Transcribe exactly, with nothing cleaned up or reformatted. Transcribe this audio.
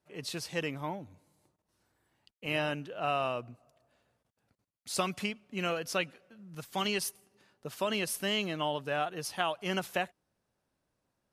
it's just hitting home. And uh, some people, you know, it's like the funniest, the funniest thing in all of that is how ineffective